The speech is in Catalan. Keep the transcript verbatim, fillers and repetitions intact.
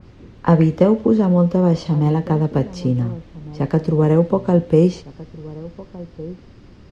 Eviteu posar molta beixamel a cada petxina, ja que trobareu poc el peix